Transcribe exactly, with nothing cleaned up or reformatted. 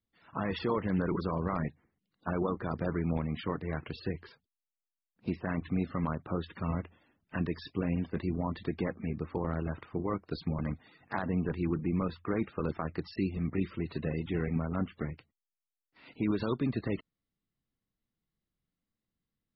I assured him that it was all right. I woke up every morning shortly after six. He thanked me for my postcard and explained that he wanted to get me before I left for work this morning, adding that he would be most grateful if I could see him briefly today during my lunch break. He was hoping to take